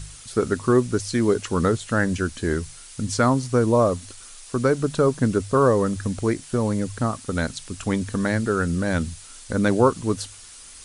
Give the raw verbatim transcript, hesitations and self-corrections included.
so that the crew of the Sea Witch were no stranger to, and sounds they loved, for they betokened a thorough and complete feeling of confidence between commander and men, and they worked with